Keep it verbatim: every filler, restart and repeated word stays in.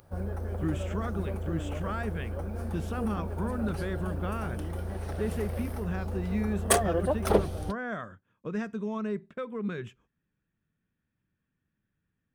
through struggling, through striving to somehow earn the favor of God. They say people have to use a particular prayer, or they have to go on a pilgrimage,